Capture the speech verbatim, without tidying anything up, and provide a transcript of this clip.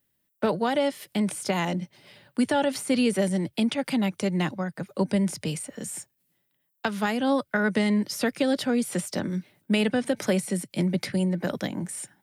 But what if, instead, we thought of cities as an interconnected network of open spaces, a vital urban circulatory system made up of the places in between the buildings?